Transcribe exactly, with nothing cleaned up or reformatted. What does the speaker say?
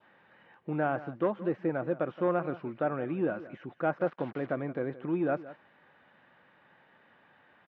Unas dos decenas de personas resultaron heridas y sus casas completamente destruidas,